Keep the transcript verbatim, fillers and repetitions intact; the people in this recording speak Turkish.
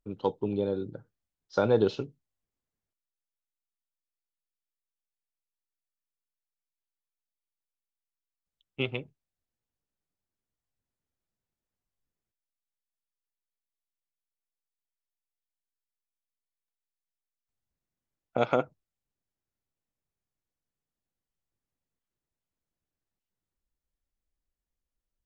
toplum genelinde. Sen ne diyorsun? Hı hı. Aha.